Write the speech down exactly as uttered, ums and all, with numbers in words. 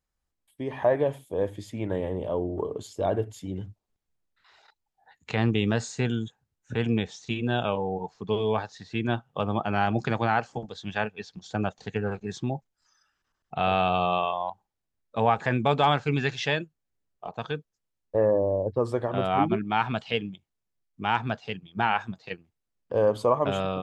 في حاجة في في سينا يعني، أو استعادة سينا. كان بيمثل فيلم في سينا او في دور واحد في سينا. انا انا ممكن اكون عارفه بس مش عارف اسمه. استنى افتكر لك اسمه. آه هو كان برضه عمل فيلم زكي شان اعتقد. آه، أنت قصدك أحمد آه حلمي؟ عمل مع احمد حلمي. مع احمد حلمي مع احمد حلمي. آه، بصراحة مش فاكر